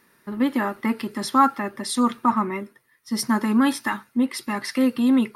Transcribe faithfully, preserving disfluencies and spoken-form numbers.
Video tekitas vaatajates suurt pahameelt, sest nad ei mõista, miks peaks keegi imikuid